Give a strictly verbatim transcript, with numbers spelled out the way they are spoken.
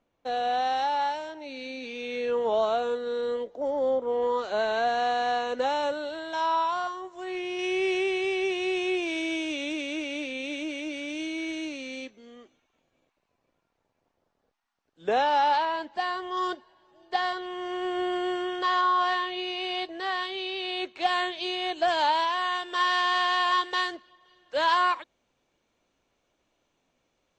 والقرآن العظيم لا تمدن عينيك إلى ما متعنا